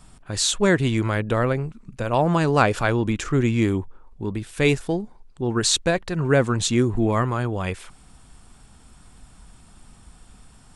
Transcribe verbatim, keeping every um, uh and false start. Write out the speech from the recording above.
I swear to you, my darling, that all my life I will be true to you, will be faithful, will respect and reverence you who are my wife.